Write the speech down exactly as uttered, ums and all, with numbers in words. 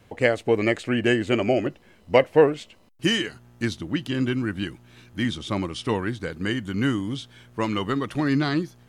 Forecast for the next three days in a moment, but first, here is the Weekend in Review. These are some of the stories that made the news from November twenty-ninth